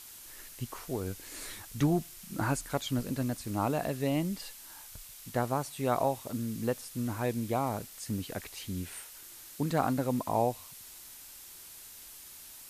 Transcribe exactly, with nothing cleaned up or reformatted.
Wie cool. Du hast gerade schon das Internationale erwähnt. Da warst du ja auch im letzten halben Jahr ziemlich aktiv. Unter anderem auch